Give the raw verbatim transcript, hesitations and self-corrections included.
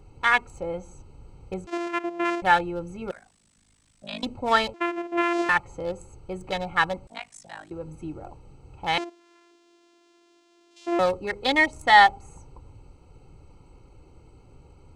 axis is value of zero. Any point axis is going to have an x value of zero. Okay? So your intercepts